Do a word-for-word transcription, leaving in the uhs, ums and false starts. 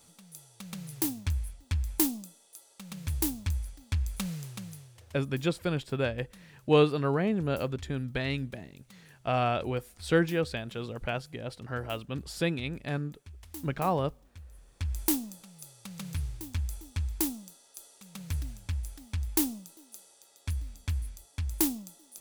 as they just finished today, was an arrangement of the tune Bang Bang, uh, with Sergio Sanchez, our past guest, and her husband singing, and Micala